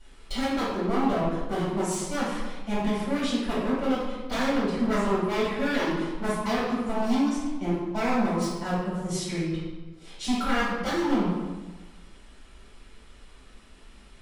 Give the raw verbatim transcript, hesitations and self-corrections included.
tighten up the window, but it was stiff, and before she could open it, Diamond, who was in a great hurry, was out of the lanes and almost out of the street. She cried, "Diamond!"